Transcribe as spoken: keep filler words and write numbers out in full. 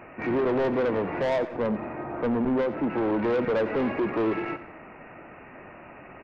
You hear a little bit of applause from, from the New York people who were there, but I think that they